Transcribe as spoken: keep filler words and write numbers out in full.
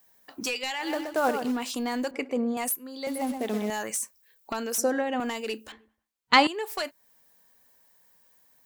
Llegar al doctor imaginando que tenías miles de enfermedades, cuando solo era una gripa. Ahí no fue